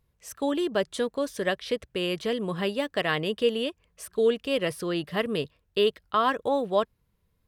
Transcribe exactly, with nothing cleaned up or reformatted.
स्कूली बच्चों को सुरक्षित पेयजल मुहैया कराने के लिए स्कूल के रसोईघर में एक आर ओ वाटर